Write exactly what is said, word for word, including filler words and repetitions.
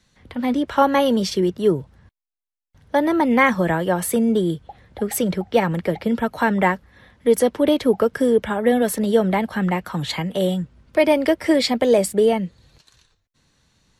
ทั้งๆที่พ่อแม่ยังมีชีวิตอยู่แล้วนั่นมันน่าหัวเราะยอสิ้นดีทุกสิ่งทุกอย่างมันเกิดขึ้นเพราะความรักหรือจะพูดได้ถูกก็คือเพราะเรื่องรสนิยมด้านความรักของฉันเองประเด็นก็คือฉันเป็นเลสเบี้ยน